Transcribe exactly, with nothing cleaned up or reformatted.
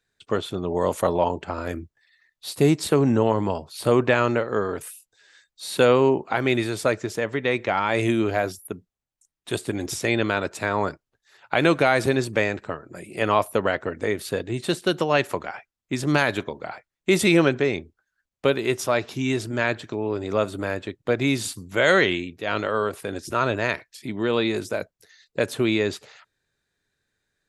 person in the world for a long time, stayed so normal, so down to earth. So, I mean, he's just like this everyday guy who has the just an insane amount of talent. I know guys in his band currently and off the record, they've said he's just a delightful guy. He's a magical guy. He's a human being, but it's like he is magical and he loves magic, but he's very down to earth and it's not an act. He really is that. That's who he is.